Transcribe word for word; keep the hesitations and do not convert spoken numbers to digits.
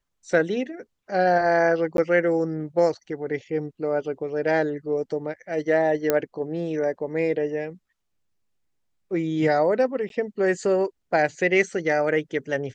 Salir a recorrer un bosque, por ejemplo, a recorrer algo, tomar allá, llevar comida, comer allá. Y ahora, por ejemplo, eso, para hacer eso ya ahora hay que planificar